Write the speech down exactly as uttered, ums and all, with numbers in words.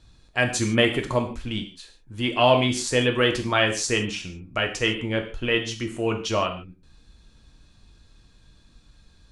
And to make it complete, the army celebrated my ascension by taking a pledge before Jon.